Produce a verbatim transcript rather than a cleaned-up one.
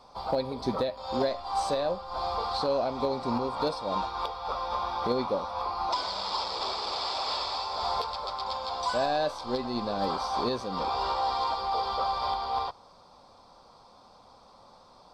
pointing to that red cell, so I'm going to move this one. Here we go. That's really nice, isn't it?